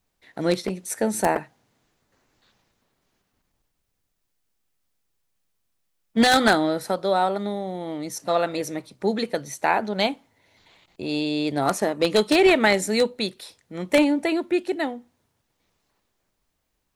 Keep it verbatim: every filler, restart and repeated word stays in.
À noite tem que descansar. Não, não, eu só dou aula no, em escola mesmo aqui, pública do estado, né? E, nossa, bem que eu queria, mas e o pique? Não tem, não tem o pique, não.